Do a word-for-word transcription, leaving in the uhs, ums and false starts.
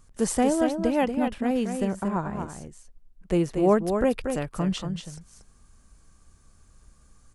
The sailors dared not raise their eyes. These words pricked their conscience.